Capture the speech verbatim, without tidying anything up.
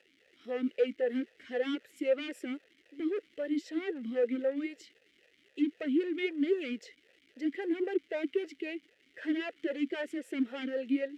हम एहि तरहक खराब सेवा सँ बहुत परेशान भऽ गेलहुँ अछि। ई पहिल बेर नहि अछि जखन हमर पैकेजकेँ खराब तरीका सँ सम्हारल गेल।